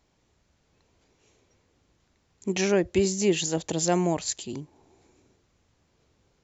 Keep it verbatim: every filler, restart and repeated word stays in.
джой пиздишь завтра заморский